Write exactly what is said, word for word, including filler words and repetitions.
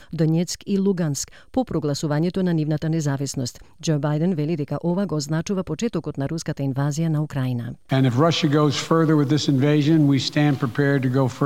Донецк и Луганск по прогласувањето на нивната независност. Џо Бајден вели дека ова го означува почетокот на руската инвазија на Украина. And if Russia goes further with this invasion, we stand prepared to go further.